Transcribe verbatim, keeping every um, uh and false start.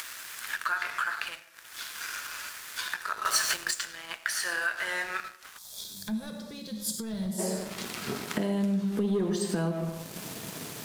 I've got to get cracking. I've got lots of things to make, so um I hope the beaded sprays um were useful.